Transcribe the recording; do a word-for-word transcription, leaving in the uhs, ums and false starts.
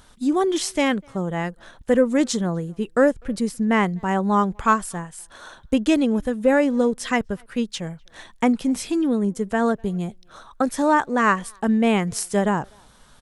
You understand, Clodagh, that originally the earth produced men by a long process, beginning with a very low type of creature, and continually developing it, until at last a man stood up.